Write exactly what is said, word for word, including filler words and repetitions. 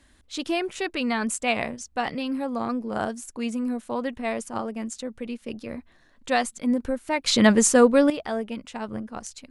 She came tripping downstairs, buttoning her long gloves, squeezing her folded parasol against her pretty figure, dressed in the perfection of a soberly elegant traveling costume.